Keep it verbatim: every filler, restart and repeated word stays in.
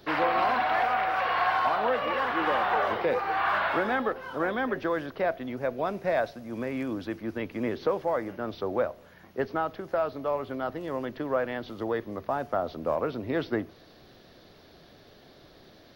Onward, you go. Okay. Remember, remember, George, as captain, you have one pass that you may use if you think you need it. So far, you've done so well. It's now two thousand dollars or nothing. You're only two right answers away from the five thousand dollars. And here's the